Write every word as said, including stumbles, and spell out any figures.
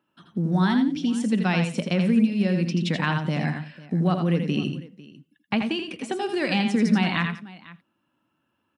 one piece of advice to every new yoga teacher out there, what would it be? I think some of their answers might act